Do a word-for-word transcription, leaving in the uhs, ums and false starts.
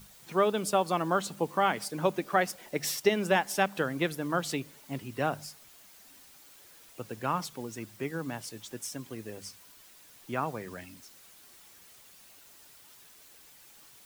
throw themselves on a merciful Christ and hope that Christ extends that scepter and gives them mercy, and he does. But the gospel is a bigger message that's simply this: Yahweh reigns.